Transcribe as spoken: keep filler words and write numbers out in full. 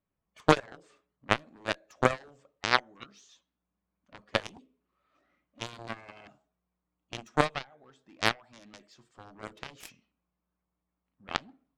twelve, right? We got twelve hours, okay? And uh, in twelve hours, the hour hand makes a full rotation, right?